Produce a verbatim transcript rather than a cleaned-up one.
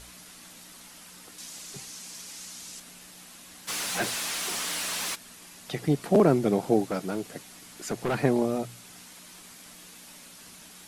逆にポーランドの方がなんかそこら辺は